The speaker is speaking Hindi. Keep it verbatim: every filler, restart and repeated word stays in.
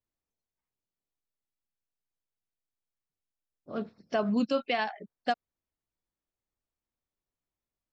और तब्बू तो प्यार,